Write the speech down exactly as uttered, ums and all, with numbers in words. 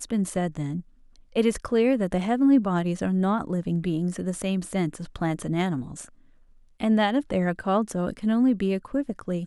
It's been said then, it is clear that the heavenly bodies are not living beings in the same sense as plants and animals, and that if they are called so, it can only be equivocally